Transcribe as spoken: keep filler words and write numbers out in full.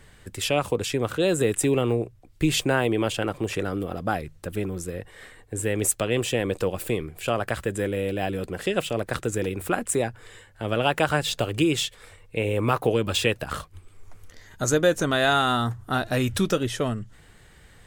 תשעה חודשים אחרי זה הציעו לנו פי שניים ממה שאנחנו שילמנו על הבית. תבינו, זה, זה מספרים שהם מטורפים. אפשר לקחת את זה לעליות מחיר, אפשר לקחת את זה לאינפלציה, אבל רק ככה שתרגיש אה, מה קורה בשטח. אז זה בעצם היה האיתות הראשון.